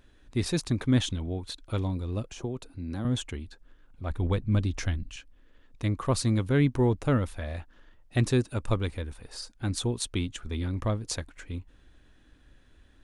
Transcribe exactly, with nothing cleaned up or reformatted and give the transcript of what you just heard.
The Assistant Commissioner walked along a short and narrow street, like a wet muddy trench, then crossing a very broad thoroughfare, entered a public edifice, and sought speech with a young private secretary